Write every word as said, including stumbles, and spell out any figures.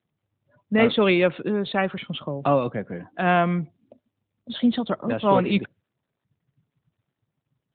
Nee, sorry, uh, uh, cijfers van school. Oh, oké, okay, oké. Okay. Um, misschien zat er ook ja, wel een...